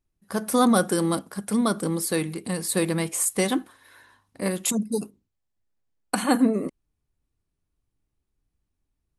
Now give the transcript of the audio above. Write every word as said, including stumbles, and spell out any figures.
Katılamadığımı, katılmadığımı söyle- e, söylemek isterim. E, Çünkü